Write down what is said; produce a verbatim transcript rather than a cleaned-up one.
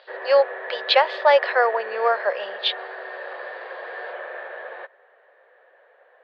You'll be just like her when you were her age.